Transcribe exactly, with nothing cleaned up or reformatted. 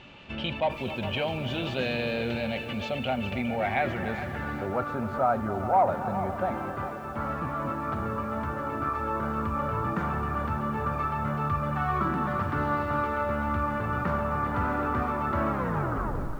Keep up with the Joneses, uh, and it can sometimes be more hazardous for what's inside your wallet than you think.